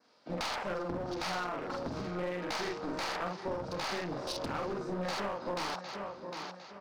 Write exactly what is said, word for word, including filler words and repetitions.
Tell them whole time, she ran the business. I'm far from finished. I was in that car from